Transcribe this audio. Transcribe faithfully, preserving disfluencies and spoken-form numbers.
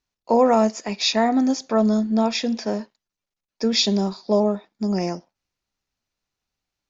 Óráid ag Searmanais Bronnadh Náisiúnta Dúiseanna Chlór na Gael.